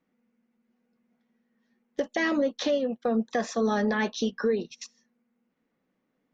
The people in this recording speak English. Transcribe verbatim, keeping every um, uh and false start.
The family came from Thessaloniki, Greece.